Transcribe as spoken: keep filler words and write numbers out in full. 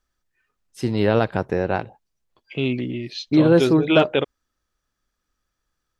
sin ir a la catedral. Y Listo. Entonces la resulta,